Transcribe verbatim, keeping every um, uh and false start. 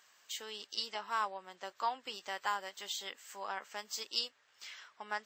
除以一的话，我们的公比得到的就是负二分之一。我们